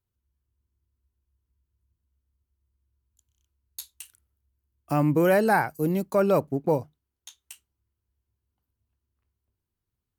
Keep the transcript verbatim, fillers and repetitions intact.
Ọ̀nbúrẹ́là oníkọ́lọ̀ púpọ̀.